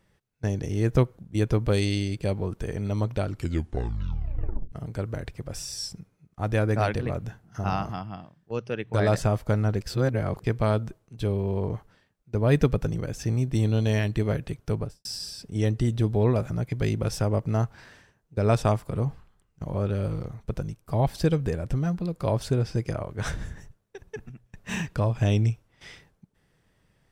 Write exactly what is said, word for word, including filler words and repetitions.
नहीं नहीं ये तो ये तो भाई क्या बोलते हैं नमक डाल के जो पानी घर बैठ के बस आधे आधे घंटे बाद हाँ हाँ हाँ वो तो गला साफ करना रिक्वायर है। उसके बाद जो दवाई तो पता नहीं वैसे नहीं दी इन्होंने एंटीबायोटिक, तो बस ई एन टी जो बोल रहा था ना कि भाई बस आप अपना गला साफ करो और पता नहीं कॉफ सिरप दे रहा था। मैं बोला कॉफ सिरप से क्या होगा कॉफ है ही नहीं।